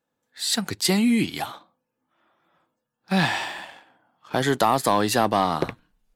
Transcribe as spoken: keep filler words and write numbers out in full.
像个监狱一样。哎，还是打扫一下吧。